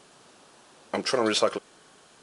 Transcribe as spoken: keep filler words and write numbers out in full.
I'm trying to recycle